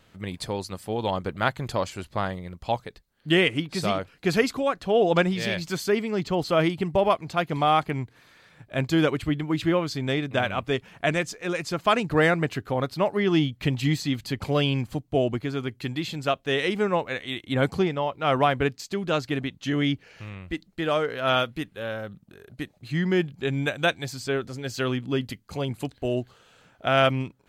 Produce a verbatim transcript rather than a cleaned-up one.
many tools in the forward line, but McIntosh was playing in the pocket. Yeah, because so, he, he's quite tall. I mean, he's yeah. he's deceivingly tall, so he can bob up and take a mark and and do that, which we which we obviously needed that mm. up there. And it's it's a funny ground, Metricon. It's not really conducive to clean football because of the conditions up there. Even not, you know, clear night, no rain, but it still does get a bit dewy, mm. bit bit uh, bit uh, bit humid, and that necessarily doesn't necessarily lead to clean football. Um,